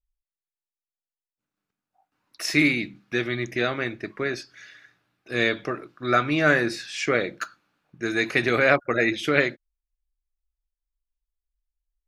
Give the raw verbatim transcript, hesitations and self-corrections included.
Sí, definitivamente, pues eh, por- la mía es Shrek. Desde que yo vea por ahí Shrek,